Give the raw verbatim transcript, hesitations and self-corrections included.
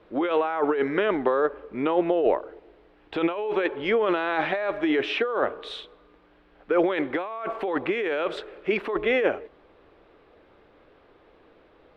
will I remember no more. To know that you and I have the assurance that when God forgives, He forgives.